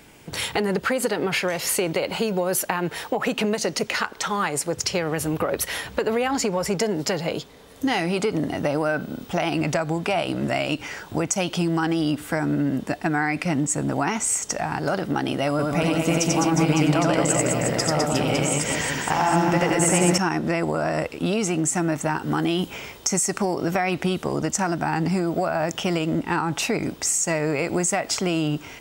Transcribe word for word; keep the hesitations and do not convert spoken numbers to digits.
And then the President Musharraf said that he was, um, well, he committed to cut ties with terrorism groups. But the reality was he didn't, did he? No, he didn't. They were playing a double game. They were taking money from the Americans in the West, uh, a lot of money. They were paying fifty-one million dollars over twelve years. Um, but at the same time, they were using some of that money to support the very people, the Taliban, who were killing our troops. So it was actually